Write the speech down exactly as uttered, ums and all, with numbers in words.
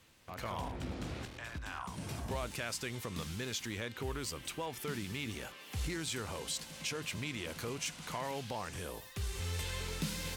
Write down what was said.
And now, broadcasting from the ministry headquarters of twelve thirty Media, here's your host, church media coach Carl Barnhill.